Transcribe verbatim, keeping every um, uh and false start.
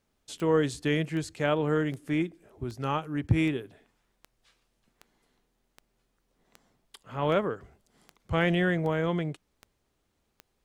Story's dangerous cattle herding feat was not repeated. However, pioneering Wyoming